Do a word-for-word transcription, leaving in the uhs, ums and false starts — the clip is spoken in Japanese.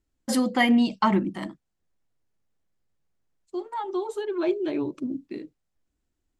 状態にあるみたいな。そんなんどうすればいいんだよと思って。